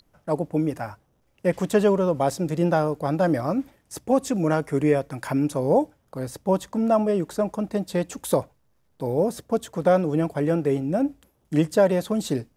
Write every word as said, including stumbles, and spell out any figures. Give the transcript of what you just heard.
라고 봅니다. 예, 구체적으로 말씀드린다고 한다면 스포츠 문화 교류의 어떤 감소, 스포츠 꿈나무의 육성 콘텐츠의 축소, 또 스포츠 구단 운영 관련돼 있는 일자리의 손실,